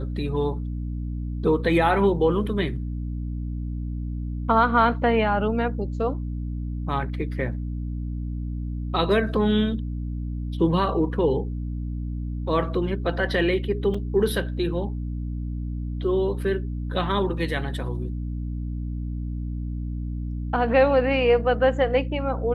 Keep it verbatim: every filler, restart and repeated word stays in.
करती हो। तो तैयार हो, बोलूं तुम्हें? हाँ हाँ, तैयार हूँ मैं। पूछो। हाँ ठीक है। अगर तुम सुबह उठो और तुम्हें पता चले कि तुम उड़ सकती हो, तो फिर कहाँ उड़ के जाना चाहोगी? अगर मुझे ये पता चले कि मैं